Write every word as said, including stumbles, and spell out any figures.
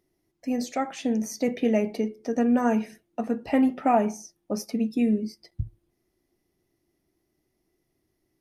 The instructions stipulated that a knife of a penny price was to be used.